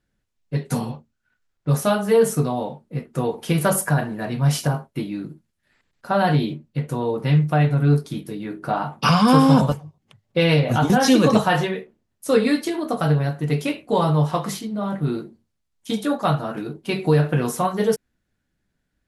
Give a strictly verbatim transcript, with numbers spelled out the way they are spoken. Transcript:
えっと、ロサンゼルスの、えっと、警察官になりましたっていう、かなり、えっと、年配のルーキーというか、ちょっとそあの、えーあ、新しい YouTube ことで。始め、そう、YouTube とかでもやってて、結構あの、迫真のある、緊張感のある、結構やっぱりロサンゼルス